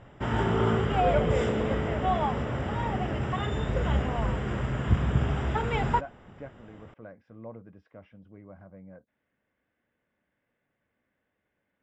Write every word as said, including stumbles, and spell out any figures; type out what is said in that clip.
That definitely reflects a lot of the discussions we were having at